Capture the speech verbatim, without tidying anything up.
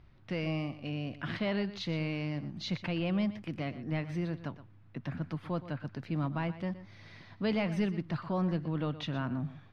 אחרת ש... שקיימת כדי להחזיר את, את החטופות והחטופים הביתה ולהחזיר ביטחון לגבולות שלנו.